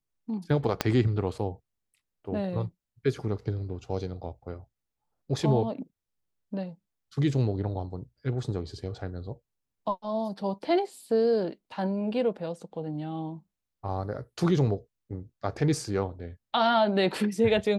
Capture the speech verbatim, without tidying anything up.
음. 생각보다 되게 힘들어서 또 그런 네. 폐지구력 기능도 좋아지는 것 같고요. 혹시 뭐 아, 네. 투기 종목 이런 거 한번 해보신 적 있으세요? 살면서? 어, 저 테니스 단기로 배웠었거든요. 아, 네. 투기 종목, 음, 아, 테니스요. 네. 아, 네. 그 제가 지금